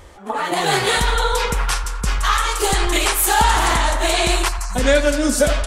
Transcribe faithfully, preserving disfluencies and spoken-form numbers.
I never knew I could be so happy. I never knew so.